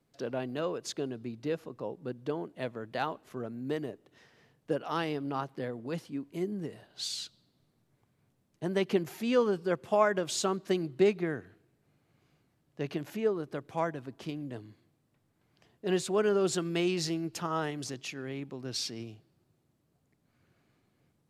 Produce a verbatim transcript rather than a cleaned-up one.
I know it's going to be difficult, but don't ever doubt for a minute that I am not there with you in this. And they can feel that they're part of something bigger. They can feel that they're part of a kingdom. And it's one of those amazing times that you're able to see.